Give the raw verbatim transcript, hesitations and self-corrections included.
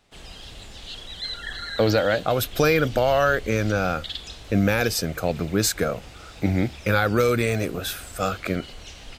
Oh, was that right? I was playing a bar in uh, in Madison called the Wisco. Mm-hmm. And I rode in, it was fucking